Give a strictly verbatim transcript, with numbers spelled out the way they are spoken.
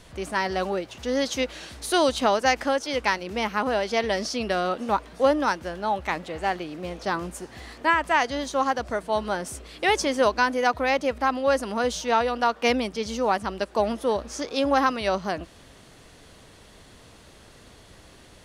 design language， 就是去诉求在科技感里面还会有一些人性的暖温暖的那种感觉在里面这样子。那再来就是说它的 performance， 因为其实我刚刚提到 creative 他们为什么会需要用到 gaming 机器去完成他们的工作，是因为他们有很